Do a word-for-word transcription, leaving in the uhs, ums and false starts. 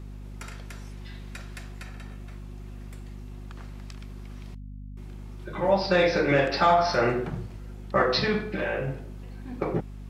The coral snakes that emit toxin are tube fed.